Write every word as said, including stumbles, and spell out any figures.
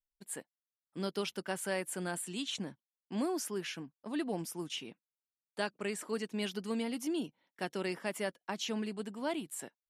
Но то, что касается нас лично, мы услышим в любом случае. Так происходит между двумя людьми, которые хотят о чем-либо договориться.